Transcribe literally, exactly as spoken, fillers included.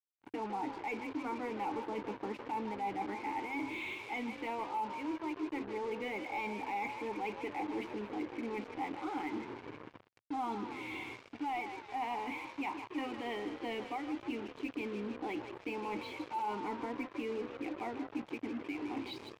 so much. I just remember and that was like the first time that I'd ever had it, and so um, it was, like I said, really good, and I actually liked it ever since, like, pretty much then on. Um, but, uh, yeah, so the, the barbecue chicken, like, sandwich, um, or barbecue, yeah, barbecue chicken sandwich,